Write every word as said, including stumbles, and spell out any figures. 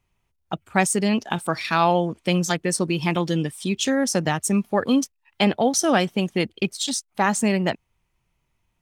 a precedent uh, for how things like this will be handled in the future. So that's important. And also, I think that it's just fascinating that